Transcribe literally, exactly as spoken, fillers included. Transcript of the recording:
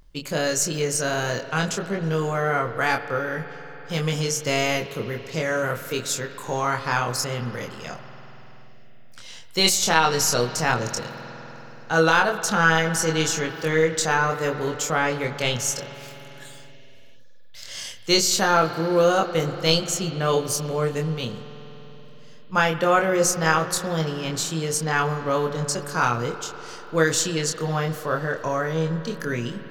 because he is an entrepreneur, a rapper. Him and his dad could repair or fix your car, house, and radio. This child is so talented. A lot of times it is your third child that will try your gangster. This child grew up and thinks he knows more than me. My daughter is now twenty and she is now enrolled into college where she is going for her R N degree.